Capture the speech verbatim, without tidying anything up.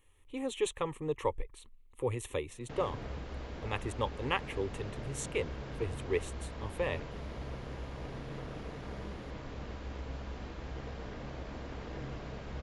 He has just come from the tropics, for his face is dark, and that is not the natural tint of his skin, for his wrists are fair.